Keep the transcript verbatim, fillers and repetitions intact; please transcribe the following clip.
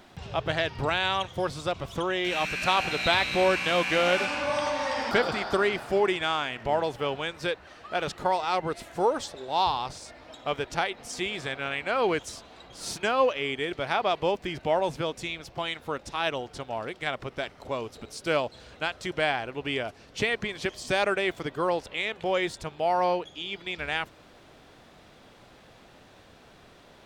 Up ahead, Brown forces up a three off the top of the backboard, no good. fifty-three forty-nine, Bartlesville wins it. That is Carl Albert's first loss of the Titans season, and I know it's snow aided, but how about both these Bartlesville teams playing for a title tomorrow? You can kind of put that in quotes, but still not too bad. It'll be a championship Saturday for the girls and boys tomorrow evening and after.